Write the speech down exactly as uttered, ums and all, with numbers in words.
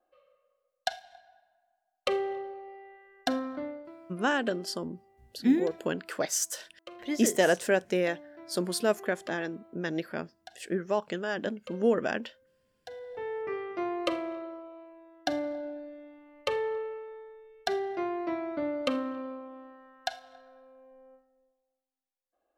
Världen som, som mm. går på en quest. Precis. Istället för att det som hos Lovecraft är en människa ur vakenvärlden, från vår värld.